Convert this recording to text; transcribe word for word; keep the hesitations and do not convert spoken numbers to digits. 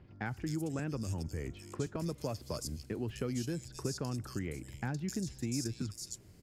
After you will land on the homepage, click on the plus button. It will show you this. Click on Create. As you can see, this is